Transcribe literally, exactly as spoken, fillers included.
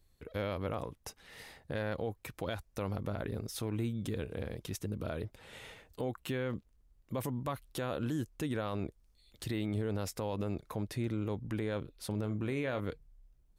överallt. Eh, och på ett av de här bergen så ligger eh, Kristineberg. Och eh, bara för att backa lite grann kring hur den här staden kom till och blev som den blev,